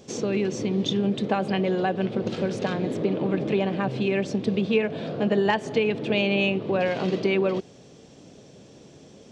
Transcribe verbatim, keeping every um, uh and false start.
Soyuz in June two thousand eleven for the first time. It's been over three and a half years, and to be here on the last day of training, where on the day where we